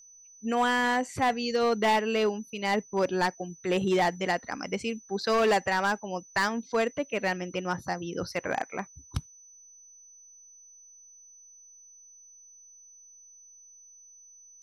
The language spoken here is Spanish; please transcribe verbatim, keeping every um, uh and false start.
no ha sabido darle un final por la complejidad de la trama. Es decir, puso la trama como tan fuerte que realmente no ha sabido cerrarla.